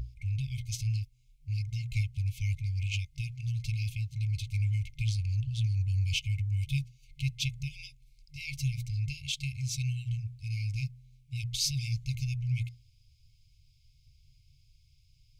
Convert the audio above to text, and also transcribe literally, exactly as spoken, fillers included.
Onun da arkasında maddi kayıpların farkına varacaklar. Bunların telafi edilemeyeceklerini gördükleri zaman da o zaman bambaşka bir boyuta geçecekler ama diğer taraftan da işte insanoğlunun herhalde yapısı hayatta kalabilmek